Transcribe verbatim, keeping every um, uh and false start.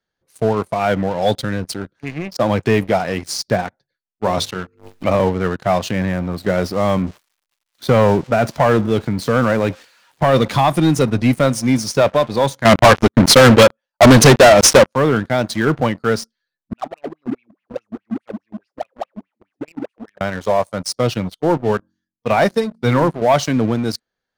four or five more alternates or mm-hmm. something like they've got a stacked roster uh, over there with Kyle Shanahan and those guys. Um, so that's part of the concern, right? Like part of the confidence that the defense needs to step up is also kind of part of the concern. But I'm going to take that a step further and kind of to your point, Chris. Niners offense, especially on the scoreboard. But I think the North Washington to win this